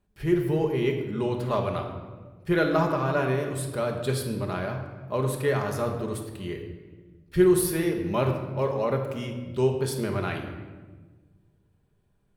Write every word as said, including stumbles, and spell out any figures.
پھر وہ ایک لوتھڑا بنا۔ پھر اللہ تعالیٰ نے اس کا جسم بنایا اور اس کے اعضاء درست کیے۔ پھر اس سے مرد اور عورت کی دو قسمیں بنائیں۔